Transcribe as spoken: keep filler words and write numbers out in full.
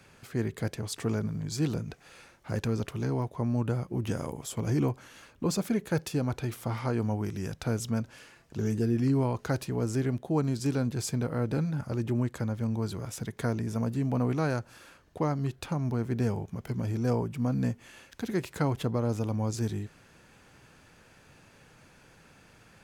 feri kati ya Australia na New Zealand haitaweza tolewa kwa muda ujao. Swala hilo la usafiri kati ya mataifa hayo mawili ya Tasman lilijadiliwa wakati waziri mkuu wa New Zealand Jacinda Ardern alijumuika na viongozi wa serikali za majimbo na wilaya kwa mitambo ya video mapema hii leo Jumanne katika kikao cha baraza la mawaziri.